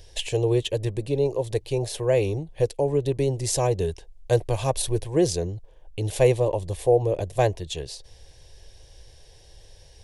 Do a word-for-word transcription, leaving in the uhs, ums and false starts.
question which at the beginning of the king's reign had already been decided, and perhaps with reason, in favor of the former advantages.